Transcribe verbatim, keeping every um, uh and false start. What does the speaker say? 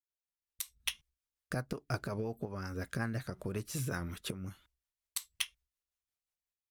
Kato akabaho kubanza kandi akakora ekizaamu kimwe.